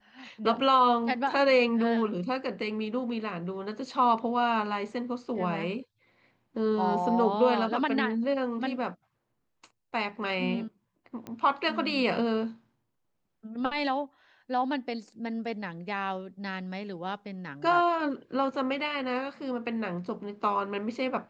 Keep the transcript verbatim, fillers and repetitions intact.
เดี๋ยวรับรองฉันว่าถ้าตัวเองเออดูหรือถ้าเกิดตัวเองมีลูกมีหลานดูน่าจะชอบเพราะว่าลายเส้นเขาสใช่ไหมวยเอออ๋อสนุกด้วยแล้วแบบเป็นแล้วมันน่ะเรื่องมันที่แบบแปลกใหม่อืมพล็อตเรื่องเขาดีอืม อ่ะเออไม่แล้วแล้วมันเป็นมันเป็นหนังยาวนานไหมหรือว่าเป็นหนังก็แบบเราจำไม่ได้นะก็คือมันเป็นหนังจบในตอนมันไม่ใช่แบบ